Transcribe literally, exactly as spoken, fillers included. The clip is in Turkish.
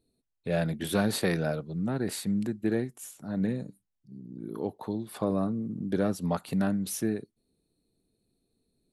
Yani güzel şeyler bunlar. E şimdi direkt hani e, okul falan biraz makinemsi